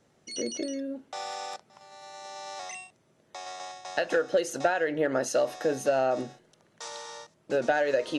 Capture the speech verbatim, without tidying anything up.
Here we go. I have to replace the battery in here myself because um, the battery that keeps